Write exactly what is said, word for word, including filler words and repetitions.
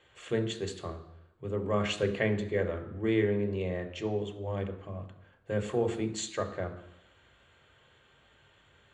flinched this time. With a rush, they came together, rearing in the air, jaws wide apart. Their forefeet struck out.